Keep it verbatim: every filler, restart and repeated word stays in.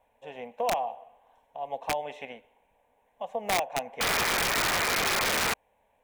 主人とはもう顔見知り、まあ、そんな関係です。